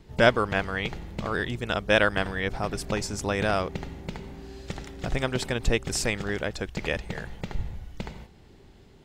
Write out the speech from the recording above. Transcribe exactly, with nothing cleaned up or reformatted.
better memory, or even a better memory of how this place is laid out, I think I'm just going to take the same route I took to get here.